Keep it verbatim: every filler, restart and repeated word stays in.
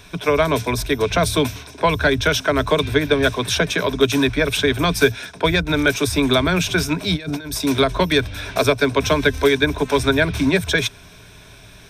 Jutro rano polskiego czasu Polka i Czeszka na kort wyjdą jako trzecie od godziny pierwszej w nocy po jednym meczu singla mężczyzn i jednym singla kobiet, a zatem początek pojedynku poznanianki nie wcześniej